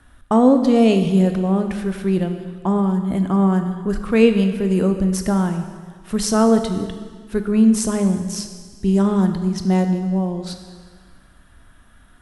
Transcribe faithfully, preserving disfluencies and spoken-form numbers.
All day he had longed for freedom, on and on, with craving for the open sky, for solitude, for green silence, beyond these maddening walls.